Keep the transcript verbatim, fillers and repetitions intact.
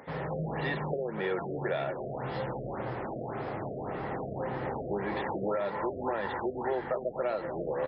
espremeu de graça. Por isso, segurar tudo, mas tudo voltava atrás.